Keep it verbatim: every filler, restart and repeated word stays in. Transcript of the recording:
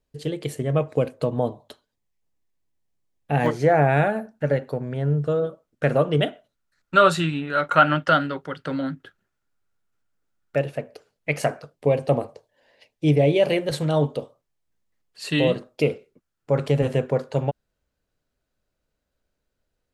de Chile que se llama Puerto Montt. Puer- Allá te recomiendo, perdón, dime. No, sí, acá anotando Puerto Montt. Perfecto, exacto, Puerto Montt. Y de ahí arriendas un auto. Sí, ¿Por qué? Porque desde Puerto Montt